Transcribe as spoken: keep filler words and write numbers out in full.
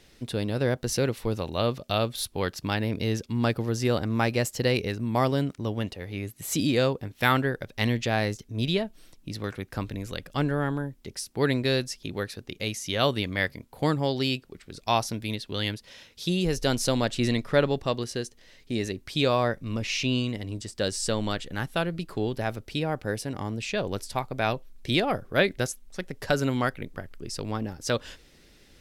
To another episode of For the Love of Sports. My name is Michael Rosile, and my guest today is Marlon Lewinter. He is the C E O and founder of Energized Media. He's worked with companies like Under Armour, Dick's Sporting Goods. He works with the A C L, the American Cornhole League, which was awesome, Venus Williams. He has done so much. He's an incredible publicist. He is a P R machine, and he just does so much. And I thought it'd be cool to have a P R person on the show. Let's talk about P R, right? That's it's like the cousin of marketing practically, so why not? So